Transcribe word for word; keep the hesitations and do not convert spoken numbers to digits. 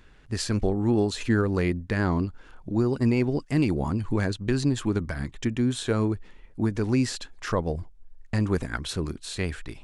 The simple rules here laid down will enable anyone who has business with a bank to do so with the least trouble and with absolute safety.